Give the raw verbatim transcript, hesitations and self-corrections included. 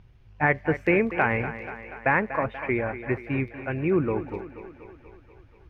At the same time, Bank Austria received a new logo.